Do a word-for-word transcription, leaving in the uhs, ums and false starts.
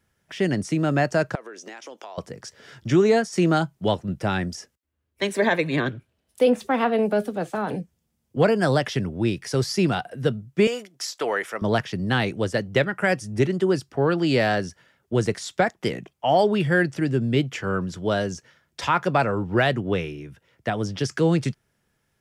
And Seema Mehta covers national politics. Julia, Seema, welcome to Times. Thanks for having me on. Thanks for having both of us on. What an election week. So, Seema, the big story from election night was that Democrats didn't do as poorly as was expected. All we heard through the midterms was talk about a red wave that was just going to